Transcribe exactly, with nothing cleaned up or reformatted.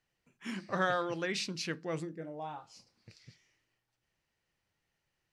or our relationship wasn't going to last.